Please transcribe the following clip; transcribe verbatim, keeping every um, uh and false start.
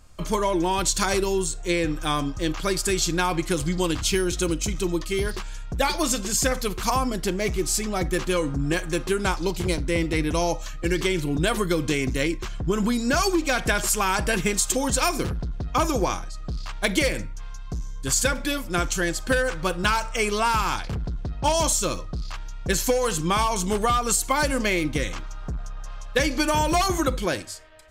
put our launch titles in um in PlayStation Now because we want to cherish them and treat them with care. That was a deceptive comment to make it seem like that they're that they're not looking at day and date at all, and their games will never go day and date, when we know we got that slide that hints towards other otherwise. Again, deceptive, not transparent, but not a lie. Also, as far as Miles Morales Spider-Man game, they've been all over the place.